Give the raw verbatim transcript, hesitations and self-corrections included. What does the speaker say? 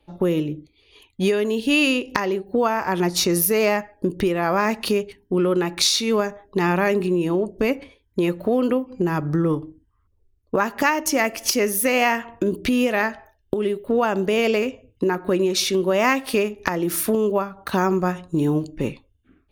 kweli. Jioni hii alikuwa anachezea mpira wake ulionakshiwa na rangi nyeupe, nyekundu na bluu. Wakati akichezea mpira ulikuwa mbele na kwenye shingo yake alifungwa kamba nyeupe.